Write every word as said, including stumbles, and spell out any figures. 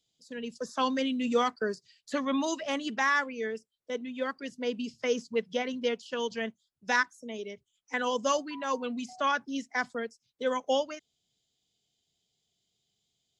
opportunity for so many New Yorkers to remove any barriers that New Yorkers may be faced with getting their children vaccinated. And although we know when we start these efforts, there are always